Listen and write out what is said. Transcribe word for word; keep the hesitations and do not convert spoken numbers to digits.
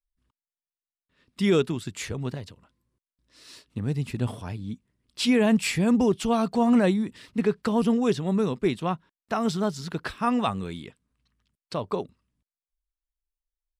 第二度是全部带走了。你们一定觉得怀疑，既然全部抓光了，那个高中为什么没有被抓？当时他只是个康王而已，赵构。